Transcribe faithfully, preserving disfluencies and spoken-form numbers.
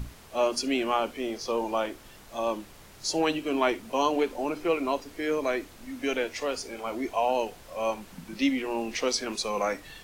uh, to me, in my opinion. So, like, um, someone you can, like, bond with on the field and off the field, like, you build that trust. And, like, we all, um, the D B room, trust him. So, like,